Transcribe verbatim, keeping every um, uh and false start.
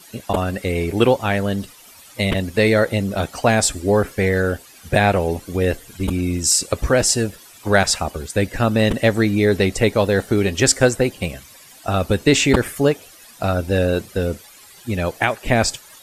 on a little island, and they are in a class warfare battle with these oppressive grasshoppers. They come in every year, they take all their food, and just because they can. Uh, but this year, Flick, uh, the the you know outcast